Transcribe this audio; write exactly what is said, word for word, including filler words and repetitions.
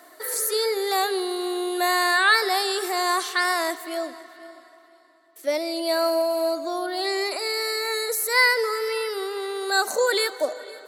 نفس لما عليها حافظ فلينظر الإنسان مما خلق